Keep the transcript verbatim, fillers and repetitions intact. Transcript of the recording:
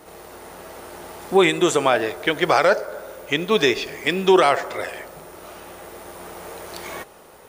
वो हिंदू समाज है, क्योंकि भारत हिंदू देश है, हिंदू राष्ट्र है।